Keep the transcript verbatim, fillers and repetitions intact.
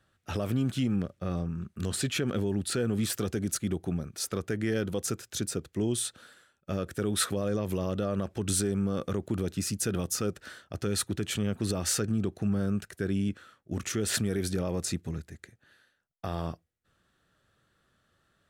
Hlavním tím um, nosičem evoluce je nový strategický dokument. Strategie dvacet třicet plus, uh, kterou schválila vláda na podzim roku dva tisíce dvacet, a to je skutečně jako zásadní dokument, který určuje směry vzdělávací politiky. A